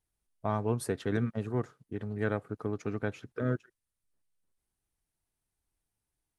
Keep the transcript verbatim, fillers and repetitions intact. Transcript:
Tamam oğlum seçelim mecbur. yirmi milyar Afrikalı çocuk açlıktan ölecek.